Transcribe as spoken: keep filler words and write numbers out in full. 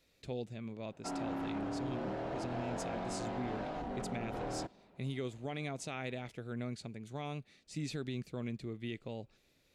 told him about this tell thing. He was, oh, he's on the inside. This is weird. It's Mathis. And he goes running outside after her, knowing something's wrong, sees her being thrown into a vehicle.